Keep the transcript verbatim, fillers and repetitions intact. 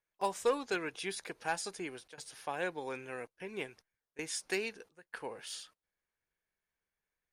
Although the reduced capacity was justifiable in their opinion, they stayed the course.